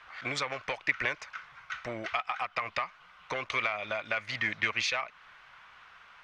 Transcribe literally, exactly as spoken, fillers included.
Nous avons porté plainte pour attentat contre la, la, la vie de, de Richard.